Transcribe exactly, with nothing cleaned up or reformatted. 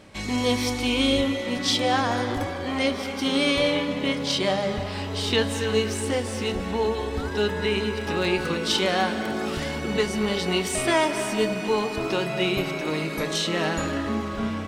Нефтим печаль, нефтим печаль, що цілий всесвіт був туди в твоїх очах. Безмежний всесвіт був туди в твоїх очах.